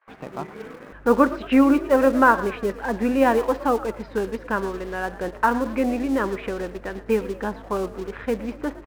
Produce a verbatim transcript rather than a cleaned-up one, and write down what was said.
ხდება. როგორც ჟიურის წევრებმა აღნიშნეს, ადვილი არ იყო საუკეთესოების გამოვლენა, რადგან წარმოდგენილი ნამუშევრებიდან ბევრი განსხვავებული ხედვის და